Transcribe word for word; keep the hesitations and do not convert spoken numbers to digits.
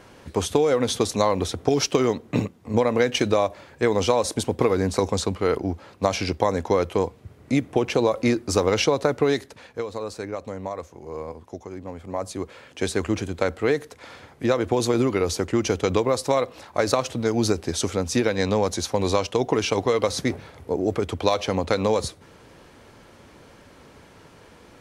Postoje, one su naravno da se poštuju. Moram reći da, evo, nažalost, mi smo prva jedinica lokalne samouprave u našoj županiji koja je to i počela i završila taj projekt. Evo, sada se je grad Novi Marof, koliko imam informaciju, će se uključiti u taj projekt. Ja bih pozvao i druge da se uključe, to je dobra stvar. A i zašto ne uzeti sufinanciranje novac iz Fonda zaštite okoliša, u kojega svi opet uplaćamo taj novac.